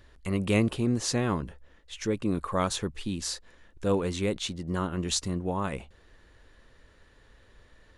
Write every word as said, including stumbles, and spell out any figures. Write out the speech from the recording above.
And again came the sound, striking across her peace, though as yet she did not understand why.